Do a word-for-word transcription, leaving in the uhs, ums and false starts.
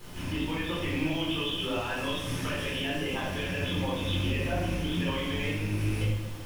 Y por eso que muchos ciudadanos preferían dejar perder su motocicleta y se hoy ven